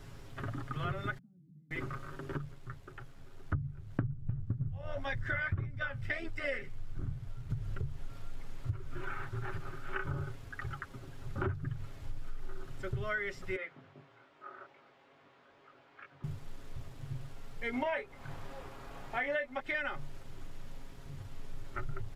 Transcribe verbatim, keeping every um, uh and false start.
Oh, my Kraken got painted! It's a glorious day. Hey Mike, how you like McKenna?